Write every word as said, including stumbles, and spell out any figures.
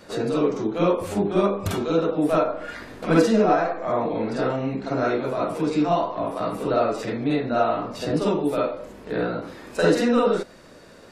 前奏、主歌、副歌、主歌的部分。那么接下来啊，我们将看到一个反复信号啊，反复到前面的前奏部分。呃，在间奏的